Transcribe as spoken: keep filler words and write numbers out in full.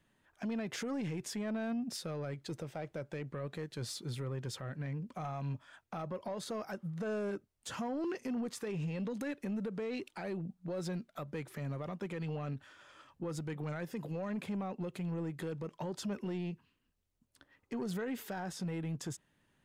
I mean, I truly hate C N N, so like just the fact that they broke it just is really disheartening. Um, uh, but also uh, the tone in which they handled it in the debate, I wasn't a big fan of. I don't think anyone was a big winner. I think Warren came out looking really good, but ultimately it was very fascinating to